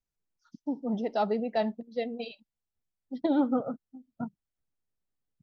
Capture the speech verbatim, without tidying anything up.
मुझे तो अभी भी कंफ्यूजन नहीं।